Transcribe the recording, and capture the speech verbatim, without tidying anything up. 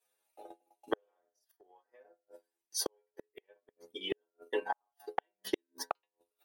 Bereits vorher zeugte er mit ihr in Haft ein Kind.